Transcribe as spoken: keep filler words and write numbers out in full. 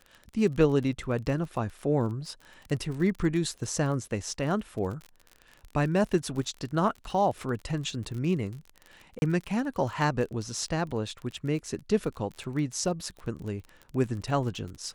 the ability to identify forms and to reproduce the sounds they stand for, by methods which did not call for attention to meaning, a mechanical habit was established which makes it difficult to read subsequently with intelligence.